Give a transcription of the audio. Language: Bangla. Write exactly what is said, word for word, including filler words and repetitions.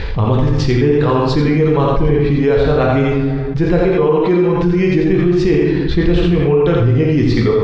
আমাদের ছেলের কাউন্সিলিং এর মাধ্যমে ফিরে আসার আগে যে তাকে নরকের মধ্যে দিয়ে যেতে হয়েছে সেটা শুনে মনটা ভেঙে গিয়েছিল।